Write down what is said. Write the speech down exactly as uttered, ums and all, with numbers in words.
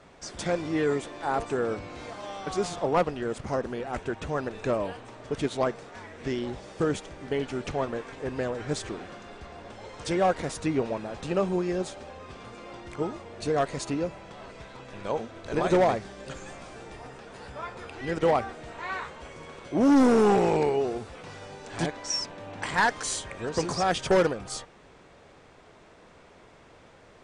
ten years after, this is eleven years, pardon me, after Tournament Go, which is like the first major tournament in Melee history. J R Castillo won that. Do you know who he is? Who? J R Castillo? No. Neither do I. Neither do I. Ooh! Hex. Hex from Clash Tournaments.